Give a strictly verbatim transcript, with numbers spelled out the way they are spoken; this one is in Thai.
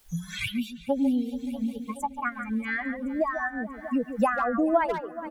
พรุ่งนี้เป็นกิจกรรมนะหรือยังหยุดยาวด้วย